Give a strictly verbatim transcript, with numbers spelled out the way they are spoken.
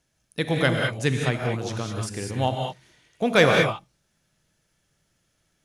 で今回もゼミ開講の時間ですけれども、今回は